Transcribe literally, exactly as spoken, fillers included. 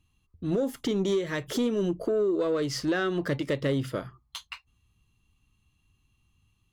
Mufti ndiye hakimu mkuu wa Waislamu katika taifa.